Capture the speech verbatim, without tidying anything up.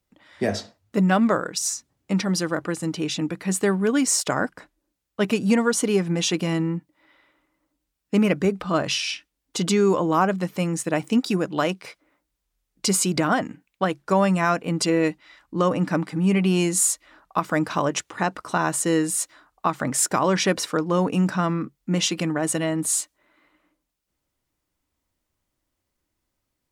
yes. the numbers in terms of representation because they're really stark. Like at University of Michigan, they made a big push to do a lot of the things that I think you would like to see done, like going out into low-income communities, offering college prep classes, offering scholarships for low-income Michigan residents.